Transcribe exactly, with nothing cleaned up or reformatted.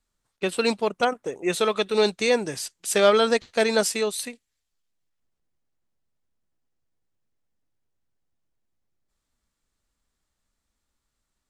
Que eso es lo importante y eso es lo que tú no entiendes. Se va a hablar de Karina sí o sí.